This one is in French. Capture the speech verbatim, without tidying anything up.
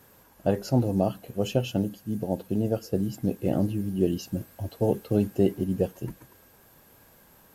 Alexandre Marc recherche un équilibre entre universalisme et individualisme, entre autorité et liberté.